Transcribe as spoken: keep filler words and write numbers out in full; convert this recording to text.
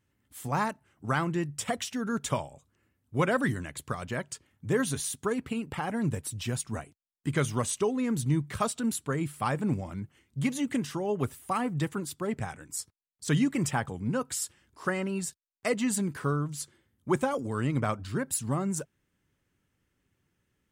Flat, rounded, textured, or tall. Whatever your next project, there's a spray paint pattern that's just right. Because Rust-Oleum's new Custom Spray five in one gives you control with five different spray patterns. So you can tackle nooks, crannies, edges, and curves without worrying about drips, runs,